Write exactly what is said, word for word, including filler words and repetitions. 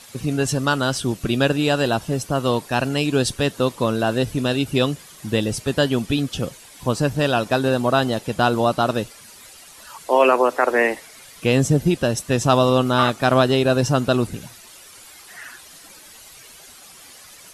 Este fin de semana, su primer día de la Festa do Carneiro Espeto con la décima edición del Espétalle un Pincho. José Cel, alcalde de Moraña, que tal? Boa tarde. Hola, boa tarde. Quen se cita este sábado na Carballeira de Santa Lucía?